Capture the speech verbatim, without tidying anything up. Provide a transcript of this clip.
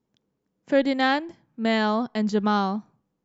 Ferdinand Mell and Jamal